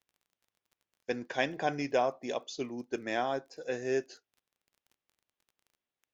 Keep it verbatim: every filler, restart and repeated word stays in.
Wenn kein Kandidat die absolute Mehrheit erhält.